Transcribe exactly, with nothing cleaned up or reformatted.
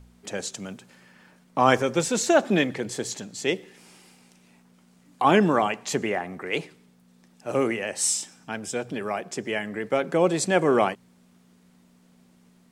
Testament either. There's a certain inconsistency. I'm right to be angry. Oh, yes, I'm certainly right to be angry, but God is never right.